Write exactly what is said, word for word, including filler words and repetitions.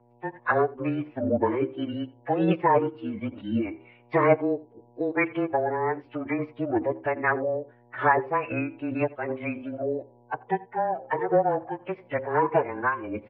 अपने समुदाय के लिए कई सारी चीजें की है, चाहे वो कोविड के दौरान स्टूडेंट्स की मदद करना हो, खालसा एड के लिए फंड रेजिंग हो। अब तक का अनुभव आपको किस प्रकार का रहा है?